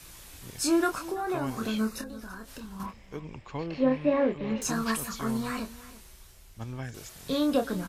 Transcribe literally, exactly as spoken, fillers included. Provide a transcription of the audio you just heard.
じゅうろく光年ほどの距離があっても引き寄せ合う現象はそこにある。引力の